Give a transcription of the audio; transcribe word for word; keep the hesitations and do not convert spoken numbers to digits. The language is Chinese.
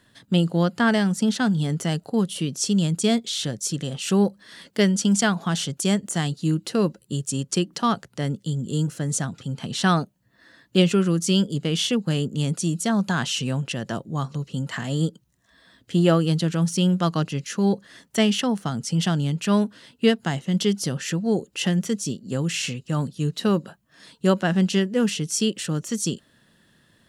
美国大量青少年在过去七年间舍弃脸书，更倾向花时间在 YouTube 以及 TikTok 等影音分享平台上。脸书如今已被视为年纪较大使用者的网络平台。皮尤研究中心报告指出，在受访青少年中，约 百分之九十五 称自己有使用 YouTube， 有 百分之六十七 说自己